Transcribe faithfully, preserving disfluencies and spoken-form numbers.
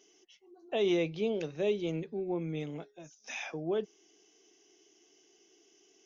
Ayagi d ayen iwumi teḥwaǧ.